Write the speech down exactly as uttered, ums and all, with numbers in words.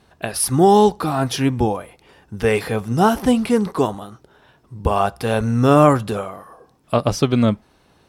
A small country boy. They have nothing in common, but a murder. А- особенно